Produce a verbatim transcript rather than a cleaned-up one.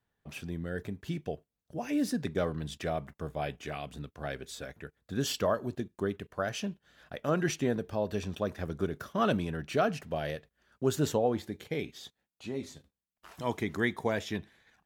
for the American people. Why is it the government's job to provide jobs in the private sector? Did this start with the Great Depression? I understand that politicians like to have a good economy and are judged by it. Was this always the case? Jason. Okay, great question.